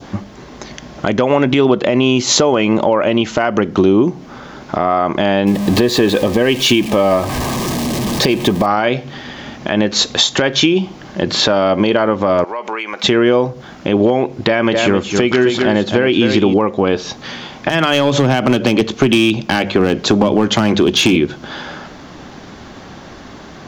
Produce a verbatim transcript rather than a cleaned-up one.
I don't want to deal with any sewing or any fabric glue. Um, and this is a very cheap uh, tape to buy, and it's stretchy. It's uh, made out of a rubbery material. It won't damage, damage your, your figures, figures, and it's and very it's easy very to work with. And I also happen to think it's pretty accurate to what we're trying to achieve.